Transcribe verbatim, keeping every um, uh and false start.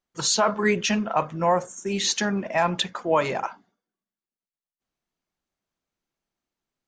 The subregion of Northeastern Antioquia.